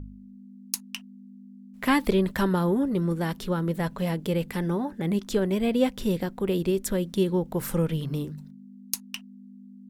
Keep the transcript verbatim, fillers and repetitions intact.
Catherine Kamau nĩ mũthaki wa mĩthako ya ngerekano na nĩ kĩonereria kĩega kũrĩ airĩtu aingĩ gũkũ bũrũri-inĩ.